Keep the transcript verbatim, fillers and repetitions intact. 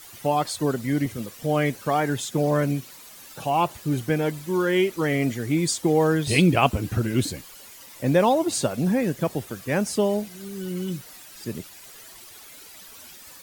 Fox scored a beauty from the point. Kreider scoring. Kopp, who's been a great Ranger, he scores. Dinged up and producing. And then all of a sudden, hey, a couple for Gensel. Mm. Sidney